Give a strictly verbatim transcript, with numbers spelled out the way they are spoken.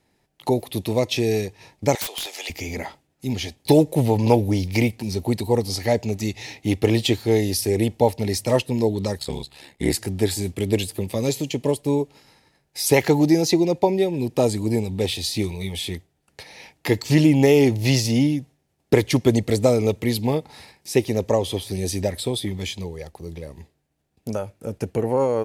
колкото това, че Dark Souls е велика игра. Имаше толкова много игри, за които хората са хайпнати и приличаха и се рипофнали страшно много Dark Souls и искат да се придържат към това нещо, че просто всяка година си го напомням, но тази година беше силно. Имаше какви ли не визии, пречупени през дадена призма, всеки направил собствения си Dark Souls и ми беше много яко да гледам. Да, те първа